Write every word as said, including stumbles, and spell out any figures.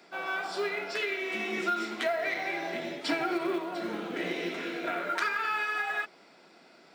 Sweet Jesus gave to me.